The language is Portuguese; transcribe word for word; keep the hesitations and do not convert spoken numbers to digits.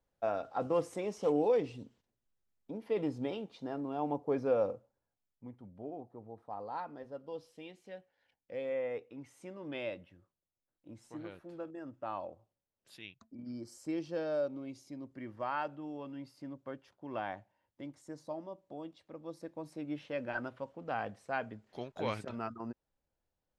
A docência hoje, infelizmente, né, não é uma coisa muito boa que eu vou falar, mas a docência é ensino médio, ensino Correto. fundamental, Sim. e seja no ensino privado ou no ensino particular, tem que ser só uma ponte para você conseguir chegar na faculdade, sabe? A Concordo. lecionar na universidade.